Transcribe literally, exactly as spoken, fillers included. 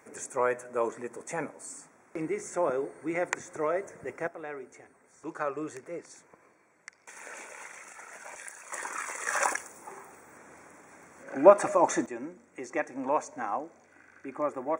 destroyed those little channels. In this soil, we have destroyed the capillary channels. Look how loose it is. Lots of oxygen is getting lost now because the water